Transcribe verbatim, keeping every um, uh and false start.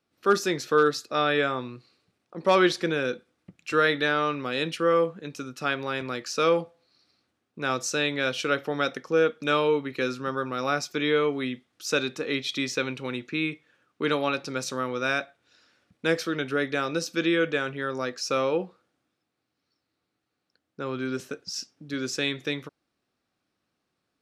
first things first, I um I'm probably just gonna drag down my intro into the timeline like so. Now it's saying uh, should I format the clip? No, because remember in my last video we set it to H D seven twenty p. We don't want it to mess around with that. Next we're gonna drag down this video down here like so. Then we'll do the th do the same thing for